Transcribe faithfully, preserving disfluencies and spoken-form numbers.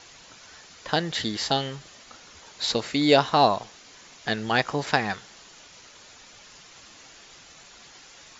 Tan Che Sang, Sophia Hull, and Michael Pham.